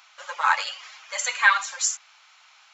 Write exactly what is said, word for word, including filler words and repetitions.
of the body. This accounts for